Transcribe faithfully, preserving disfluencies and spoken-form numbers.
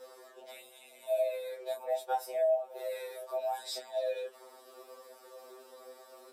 de un espacio de cómo es el